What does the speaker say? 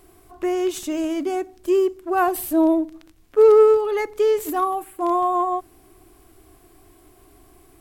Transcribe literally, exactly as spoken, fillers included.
Pêcher des petits poissons pour les petits enfants.